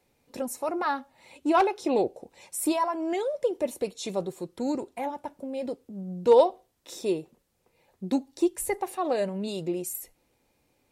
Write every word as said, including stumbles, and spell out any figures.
transformar. E olha que louco, se ela não tem perspectiva do futuro, ela tá com medo do quê? Do que que você tá falando, Miglis?